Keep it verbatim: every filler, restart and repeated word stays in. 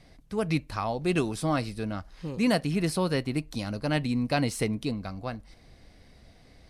拄啊日头要落山的时阵啊，嗯、你若伫迄个所在伫咧行，就敢若人间的仙境共款。